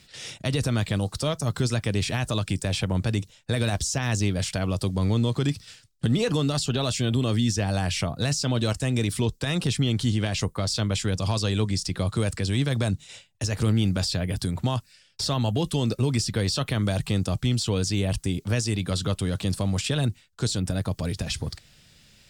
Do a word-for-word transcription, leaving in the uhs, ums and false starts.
Egyetemeken oktat, a közlekedés átalakításában pedig legalább száz éves távlatokban gondolkodik. Hogy miért gond az, hogy alacsony a Duna vízállása, lesz-e magyar tengeri flottánk, és milyen kihívásokkal szembesülhet a hazai logisztika a következő években, ezekről mind beszélgetünk ma. Szalma Botond logisztikai szakemberként, a Pimszol zé er té vezérigazgatójaként van most jelen. Köszöntelek a Paritás Podcast.